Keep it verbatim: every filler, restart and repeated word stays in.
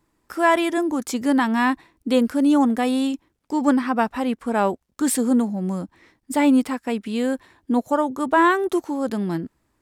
थाखोआरि रोंग'थि गोनांआ देंखोनि अनगायै गुबुन हाबाफारिफोराव गोसो होनो हमो, जायनि थाखाय बियो नखराव गोबां दुखु होदोंमोन।